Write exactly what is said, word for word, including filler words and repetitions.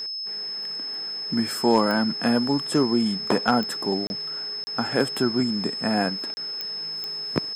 Before I'm able to read the article, I have to read the ad.